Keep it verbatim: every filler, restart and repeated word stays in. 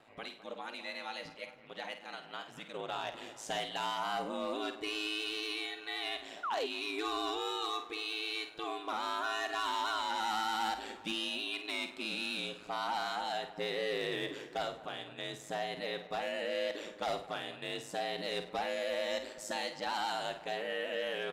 बड़ी कुर्बानी देने वाले एक मुजाहिद का ना जिक्र हो रहा है, सलाहुद्दीन अय्यूबी तुम्हारा दीन की खातिर कफन सर पर कफन सर पर सजा कर